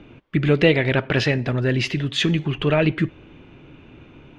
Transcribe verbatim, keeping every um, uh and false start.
Biblioteca che rappresenta una delle istituzioni culturali più